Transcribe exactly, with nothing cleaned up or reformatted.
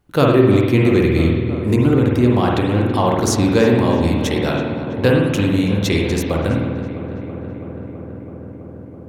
അവരെ വിളിക്കേണ്ടി വരികയും നിങ്ങൾ വരുത്തിയ മാറ്റങ്ങൾ അവർക്ക് സ്വീകാര്യമാവുകയും ചെയ്താൽ ഡൺ റിവ്യൂയിങ് ചേഞ്ചസ് ബട്ടൺ